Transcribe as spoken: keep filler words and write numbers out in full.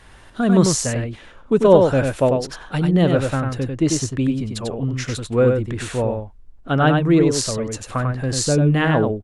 I must say, with all her faults, I never found her disobedient or untrustworthy before, and I'm real sorry to find her so now.